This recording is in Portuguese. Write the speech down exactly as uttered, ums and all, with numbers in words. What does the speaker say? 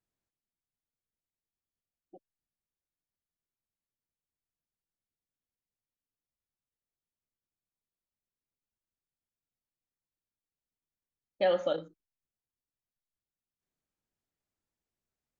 Ela só.